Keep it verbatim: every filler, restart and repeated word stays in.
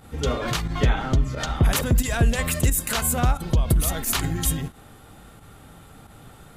Also Dialekt ist krasser. Du sagst easy.